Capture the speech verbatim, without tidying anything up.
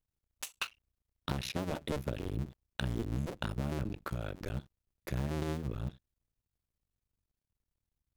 Ashaba Evelyn aine abaana mukaaga kandi Eva